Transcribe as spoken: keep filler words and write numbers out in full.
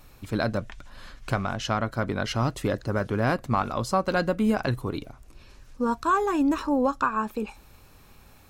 في الأدب، كما شارك بنشاط في التبادلات مع الأوساط الأدبية الكورية. وقال إنه وقع في